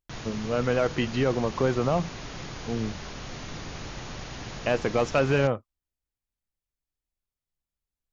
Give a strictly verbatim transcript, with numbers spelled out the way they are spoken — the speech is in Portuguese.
Não é melhor pedir alguma coisa, não? Um... É, você gosta de fazer...